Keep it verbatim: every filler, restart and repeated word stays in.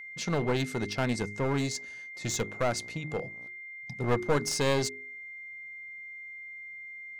intentional way for the Chinese authorities to suppress people. The report says